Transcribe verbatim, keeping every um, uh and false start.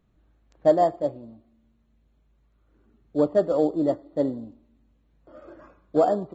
فلا تهنوا وتدعوا إلى السلم وأنتم